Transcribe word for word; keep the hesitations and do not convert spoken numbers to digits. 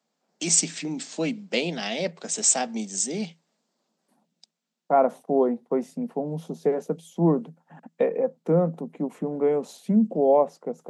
Esse filme foi bem na época, você sabe me dizer? Cara, foi, foi sim, foi um sucesso absurdo. É, é tanto que o filme ganhou cinco Oscars,